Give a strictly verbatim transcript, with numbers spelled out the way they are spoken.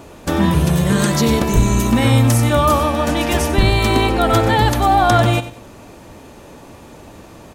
Miraggi e dimensioni che spingono te fuori.